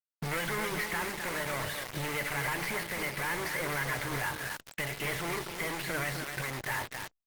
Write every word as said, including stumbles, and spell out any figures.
No és un instant poderós ni de fragàncies penetrants en la natura, perquè és un temps rentat.